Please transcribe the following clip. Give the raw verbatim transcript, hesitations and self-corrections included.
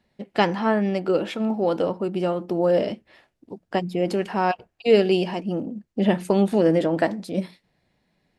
感叹那个生活的会比较多诶，我感觉就是他阅历还挺有点丰富的那种感觉。